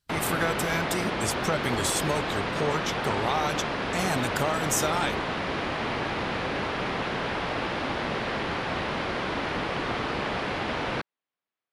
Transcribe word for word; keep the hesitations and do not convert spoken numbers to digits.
you forgot to empty is prepping to smoke your porch, garage, and the car inside.